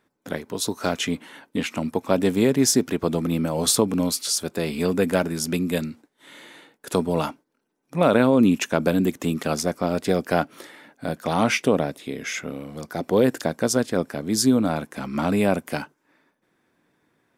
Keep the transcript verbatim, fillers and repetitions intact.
Drahí poslucháči, v dnešnom poklade viery si pripodobníme osobnosť svätej Hildegardy z Bingen. Kto bola? Bola reholníčka, benediktínka, zakladateľka kláštora, tiež veľká poetka, kazateľka, vizionárka, maliarka.